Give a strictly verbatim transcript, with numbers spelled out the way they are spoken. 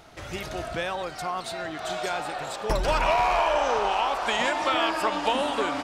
People, Bell and Thompson are your two guys that can score. What? Oh, off the inbound from Bolden.